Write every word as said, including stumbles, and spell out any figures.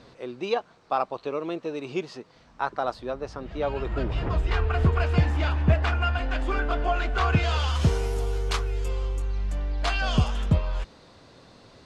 el día para posteriormente dirigirse hasta la ciudad de Santiago de Cuba. Siempre su presencia, eternamente exulto por la historia.